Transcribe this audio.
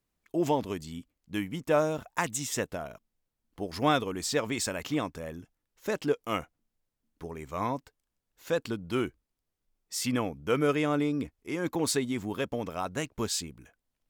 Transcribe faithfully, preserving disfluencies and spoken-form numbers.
au vendredi, de huit heures à dix-sept heures. Pour joindre le service à la clientèle, faites le un. Pour les ventes, faites le deux. Sinon, demeurez en ligne et un conseiller vous répondra dès que possible.